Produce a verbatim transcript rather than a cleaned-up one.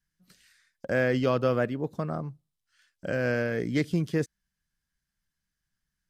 یادآوری بکنم. یکی این که